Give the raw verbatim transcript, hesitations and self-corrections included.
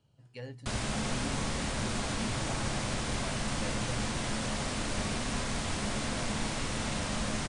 gelten.